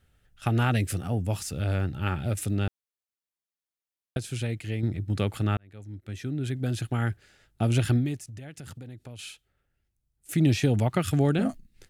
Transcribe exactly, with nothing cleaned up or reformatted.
gaan nadenken van, oh wacht, uh, een, uh, of een uh, verzekering. Ik moet ook gaan nadenken over mijn pensioen. Dus ik ben zeg maar, laten we zeggen, mid dertig ben ik pas financieel wakker geworden. Ja.